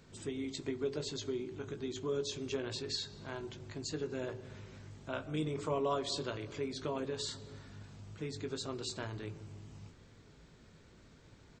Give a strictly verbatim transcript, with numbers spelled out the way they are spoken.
For you to be with us as we look at these words from Genesis and consider their uh, meaning for our lives today. Please guide us. Please give us understanding.